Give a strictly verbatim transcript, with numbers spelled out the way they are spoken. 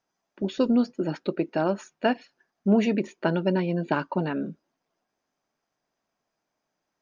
Působnost zastupitelstev může být stanovena jen zákonem.